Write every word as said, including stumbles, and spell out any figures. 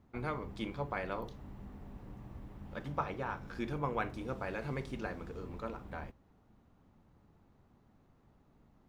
ถ้าแบบกินเข้าไปแล้วอธิบายยากคือถ้าบางวันกินเข้าไปแล้วถ้าไม่คิดอะไรมันก็เออมันก็หลับได้